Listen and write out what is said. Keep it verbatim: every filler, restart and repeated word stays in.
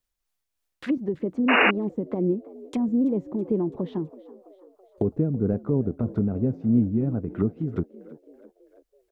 Plus de sept mille clients cette année, quinze mille escomptés l'an prochain. Au terme de l'accord de partenariat signé hier avec l'Office de